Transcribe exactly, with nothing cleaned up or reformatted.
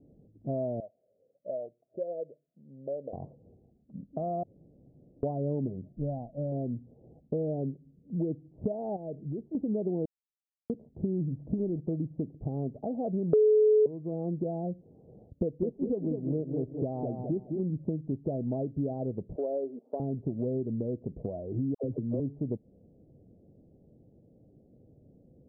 Uh, uh, Chad Murmah. Uh, Wyoming, yeah, and and with Chad, this is another one. six two, he's two hundred thirty-six pounds. I had him a ground guy, but this is a relentless guy. Just when you think this guy might be out of the play, he finds a way to make a play. He has a nose for the